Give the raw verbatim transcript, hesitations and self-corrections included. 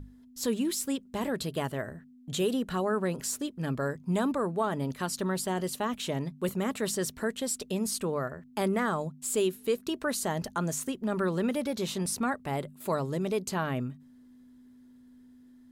so you sleep better together. J D Power ranks Sleep Number number one in customer satisfaction with mattresses purchased in-store. And now, save fifty percent on the Sleep Number Limited Edition Smart Bed for a limited time.